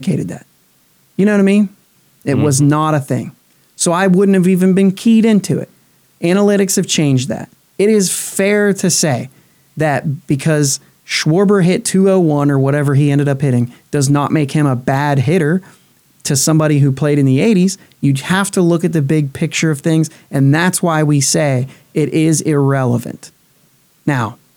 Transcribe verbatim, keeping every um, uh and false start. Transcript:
Hated that. You know what I mean? It mm-hmm. was not a thing. So I wouldn't have even been keyed into it. Analytics have changed that. It is fair to say that because Schwarber hit two oh one or whatever he ended up hitting does not make him a bad hitter to somebody who played in the eighties. You have to look at the big picture of things, and that's why we say it is irrelevant. Now,